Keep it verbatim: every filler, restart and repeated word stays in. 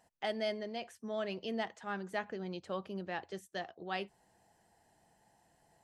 And then the next morning, in that time, exactly when you're talking about just that wake